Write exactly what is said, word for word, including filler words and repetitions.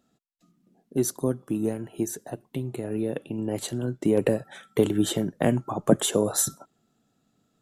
Scott began his acting career in national theatre, television, and puppet shows.